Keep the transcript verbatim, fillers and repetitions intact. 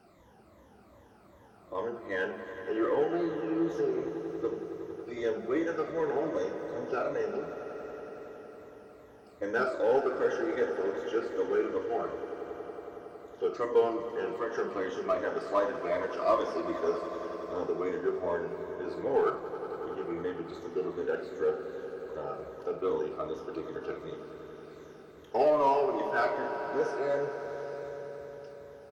On again, and you're only using the, the um, weight of the horn only, comes at an angle. And that's all the pressure you get, folks, just the weight of the horn. So trombone and French horn players, you might have a slight advantage, obviously, because uh, the weight of your horn is more, to give you maybe just a little bit extra uh, ability on this particular technique. All in all, when you factor this in,